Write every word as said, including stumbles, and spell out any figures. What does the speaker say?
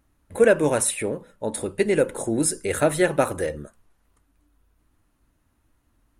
Collaboration entre Penélope Cruz et Javier Bardem.